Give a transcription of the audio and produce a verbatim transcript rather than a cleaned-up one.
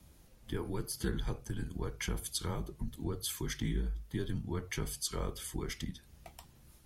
Der Ortsteil hat einen Ortschaftsrat und Ortsvorsteher, der dem Ortschaftsrat vorsteht.